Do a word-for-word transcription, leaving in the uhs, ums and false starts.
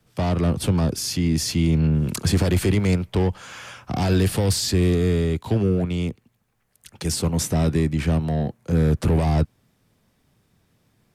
parla, insomma si, si, si fa riferimento alle fosse comuni che sono state, diciamo, eh, trovate